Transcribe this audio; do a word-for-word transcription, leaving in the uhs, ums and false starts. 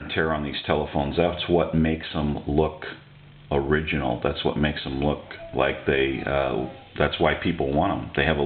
tear on these telephones. That's what makes them look original. That's what makes them look like they, uh, that's why people want them. They have a